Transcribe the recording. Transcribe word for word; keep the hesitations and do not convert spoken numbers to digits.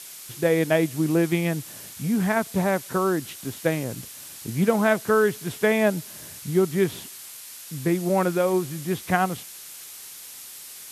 This day and age we live in, you have to have courage to stand. If you don't have courage to stand, you'll just be one of those who just kind of